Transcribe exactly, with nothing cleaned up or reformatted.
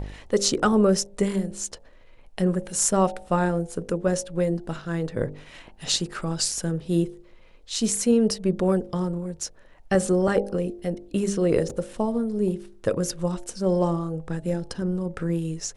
that she almost danced, and with the soft violence of the west wind behind her, as she crossed some heath, she seemed to be borne onwards as lightly and easily as the fallen leaf that was wafted along by the autumnal breeze.